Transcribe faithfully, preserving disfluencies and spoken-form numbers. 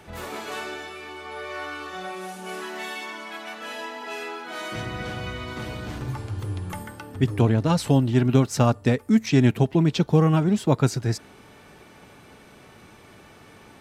Victoria'da son yirmi dört saatte üç yeni toplum içi koronavirüs vakası tespit